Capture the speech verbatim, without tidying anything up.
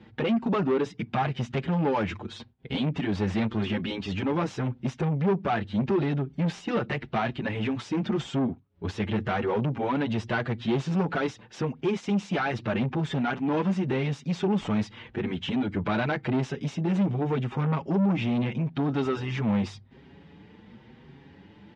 pré-incubadoras e parques tecnológicos. Entre os exemplos de ambientes de inovação estão o Bioparque em Toledo e o Silatec Park na região Centro-Sul. O secretário Aldo Bona destaca que esses locais são essenciais para impulsionar novas ideias e soluções, permitindo que o Paraná cresça e se desenvolva de forma homogênea em todas as regiões.